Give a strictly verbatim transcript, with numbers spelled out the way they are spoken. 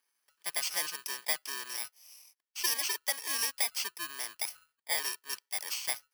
Tätäs Helsinkiin käpyyniä. Siinä sitten yli kaksikymmentä älymittarissä.